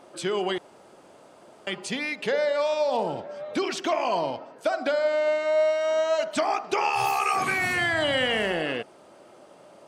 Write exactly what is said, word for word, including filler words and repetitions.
Two away. T K O. Duško Thunder Todorović.